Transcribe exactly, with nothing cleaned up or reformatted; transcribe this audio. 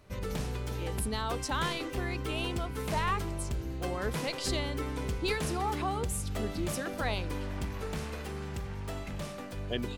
It's now time for a game of fact or fiction. Here's your host, Producer Frank. And